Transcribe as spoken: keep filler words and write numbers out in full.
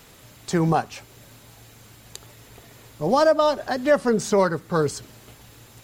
too much. But what about a different sort of person?